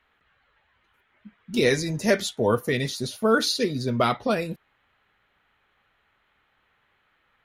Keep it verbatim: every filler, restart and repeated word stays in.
Gaziantepspor finished his first season by playing